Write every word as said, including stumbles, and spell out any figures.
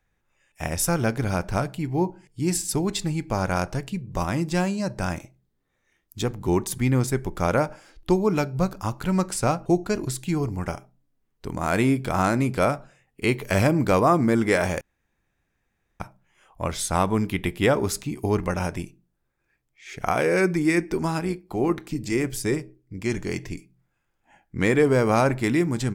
ऐसा लग रहा था कि वो ये सोच नहीं पा रहा था कि बाएं जाएं या दाएं। जब गोट्सबी ने उसे पुकारा तो वो लगभग आक्रामक सा होकर उसकी ओर मुड़ा। तुम्हारी कहानी का एक अहम गवाह मिल गया है, और साबुन की टिकिया उसकी ओर बढ़ा दी। शायद ये तुम्हारी कोट की जेब से गिर गई थी। मेरे व्यवहार के लिए मुझे